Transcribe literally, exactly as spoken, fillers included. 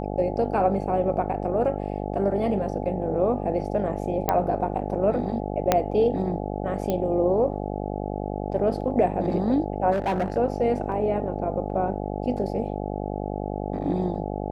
Itu kalau misalnya mau pakai telur, telurnya dimasukin dulu, habis itu nasi. Kalau nggak pakai telur, mm-hmm. ya berarti mm. nasi dulu, terus udah habis mm-hmm. itu misalnya tambah sosis, ayam atau apa-apa gitu sih. Mm-hmm.